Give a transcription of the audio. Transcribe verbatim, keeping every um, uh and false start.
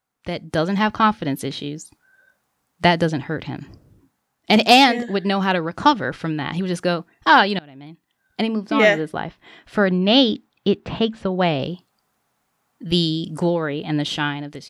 that doesn't have confidence issues, that doesn't hurt him. And and yeah. would know how to recover from that. He would just go, oh, you know what I mean? And he moves on yeah. with his life. For Nate, it takes away the glory and the shine of this